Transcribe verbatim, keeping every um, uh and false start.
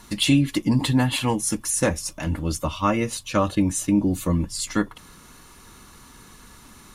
It achieved international success and was the highest charting single from "Stripped".